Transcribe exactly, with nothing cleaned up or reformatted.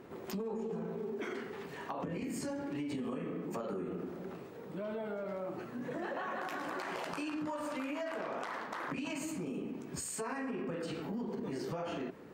Нужно облиться ледяной водой. И после этого песни сами потекут из вашей